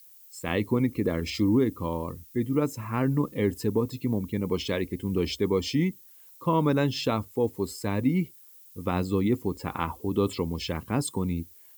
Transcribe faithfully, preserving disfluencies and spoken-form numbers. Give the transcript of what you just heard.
سعی کنید که در شروع کار به دور از هر نوع ارتباطی که ممکنه با شریکتون داشته باشید کاملا شفاف و صریح وظایف و تعهدات رو مشخص کنید